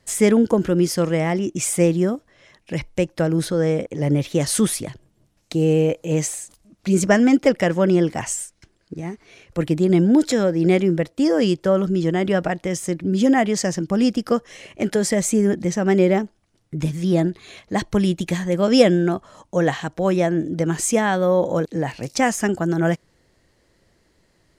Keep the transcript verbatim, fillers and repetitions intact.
ser un compromiso real y serio respecto al uso de la energía sucia, que es principalmente el carbón y el gas, ¿ya? Porque tienen mucho dinero invertido y todos los millonarios, aparte de ser millonarios, se hacen políticos. Entonces así, de esa manera, desvían las políticas de gobierno o las apoyan demasiado o las rechazan cuando no les...